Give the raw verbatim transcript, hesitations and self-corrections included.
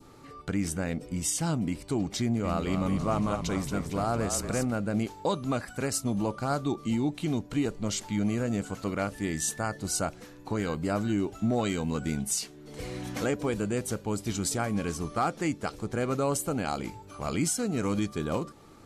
Priznajem, i sam bih to učinio, ali imam dva mača iznad glave spremna da mi odmah tresnu blokadu i ukinu prijatno špijuniranje fotografije iz statusa koje objavljuju moji omladinci. Lepo je da deca postižu sjajne rezultate i tako treba da ostane, ali hvalisanje roditelja od